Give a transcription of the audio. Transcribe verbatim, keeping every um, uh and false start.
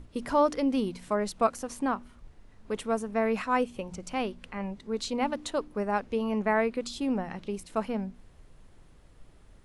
He called indeed for his box of snuff, which was a very high thing to take, and which he never took without being in very good humour, at least for him.